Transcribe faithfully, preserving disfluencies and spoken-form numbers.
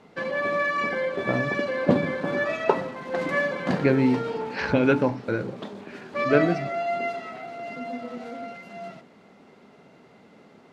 جميل. ده تحفة ده بقى. ده الناس